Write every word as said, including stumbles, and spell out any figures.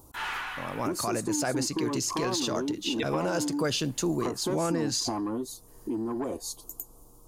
I want to call it the cybersecurity skills shortage. I want to ask the question two ways. One is, cameras in the West.